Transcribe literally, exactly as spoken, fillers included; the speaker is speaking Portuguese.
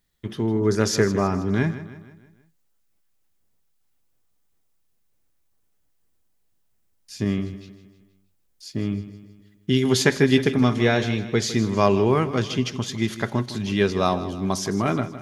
muito exacerbado, né? Sim, sim. E você acredita que uma viagem com esse valor, a gente conseguir ficar quantos dias lá? Uma semana?